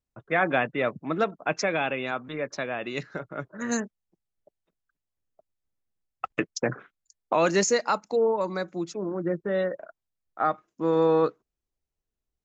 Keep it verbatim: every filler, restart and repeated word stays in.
क्या गाती है आप, मतलब अच्छा गा रही हैं आप भी, अच्छा गा रही है। अच्छा। और जैसे आपको मैं पूछूं, जैसे आप